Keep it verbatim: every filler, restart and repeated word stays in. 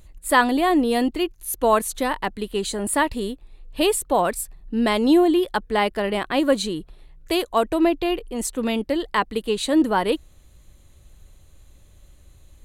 चांगल्या नियंत्रित स्पॉट्सच्या ॲप्लिकेशनसाठी हे स्पॉट्स मॅन्युअली अप्लाय करण्याऐवजी ते ऑटोमेटेड इन्स्ट्रुमेंटल ॲप्लिकेशनद्वारे